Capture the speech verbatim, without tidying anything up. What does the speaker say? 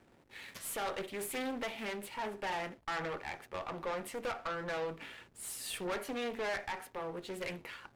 So if you've seen, the hint has been Arnold Expo. I'm going to the Arnold Schwarzenegger Expo, which is in